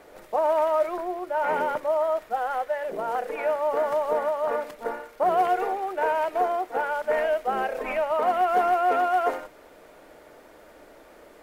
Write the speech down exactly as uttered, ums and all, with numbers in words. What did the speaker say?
Por una moza del barrio, por una moza del barrio.